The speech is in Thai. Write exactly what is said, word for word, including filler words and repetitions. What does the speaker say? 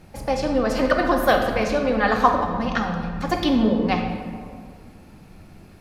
สเปเชียลมิลฉันก็เป็นคนเสิร์ฟสเปเชียลมิลนะแล้วเขาก็บอกไม่เอาเขาจะกินหมูไง